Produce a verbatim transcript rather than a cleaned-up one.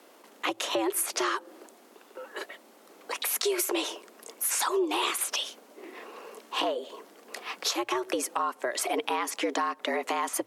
I can't stop. Excuse me. So nasty. Hey, check out these offers and ask your doctor if acid...